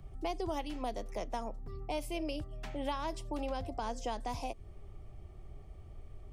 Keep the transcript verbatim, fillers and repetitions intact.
मैं तुम्हारी मदद करता हूँ। ऐसे में राज पूर्णिमा के पास जाता है